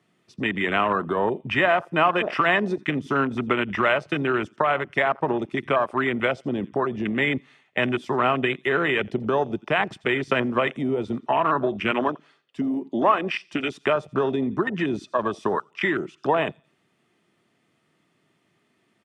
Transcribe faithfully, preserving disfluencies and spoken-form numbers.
maybe an hour ago. Jeff, now that transit concerns have been addressed and there is private capital to kick off reinvestment in Portage and Main and the surrounding area to build the tax base, I invite you as an honorable gentleman to lunch to discuss building bridges of a sort. Cheers. Glenn.